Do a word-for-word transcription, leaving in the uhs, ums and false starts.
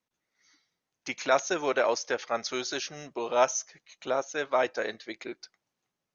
Die Klasse wurde aus der französischen "Bourrasque"-Klasse weiterentwickelt.